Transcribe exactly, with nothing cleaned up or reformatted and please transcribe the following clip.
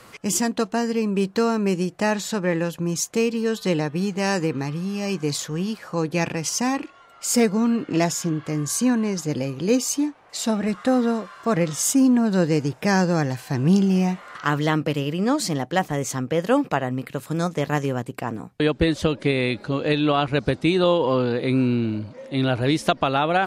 El Santo Padre invitó a meditar sobre los misterios de la vida de María y de su Hijo y a rezar según las intenciones de la Iglesia, sobre todo por el sínodo dedicado a la familia. Hablan peregrinos en la Plaza de San Pedro para el micrófono de Radio Vaticano. Yo pienso que él lo ha repetido en, en la revista Palabra.